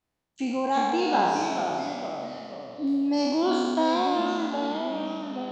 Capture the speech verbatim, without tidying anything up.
figurativas. Me gusta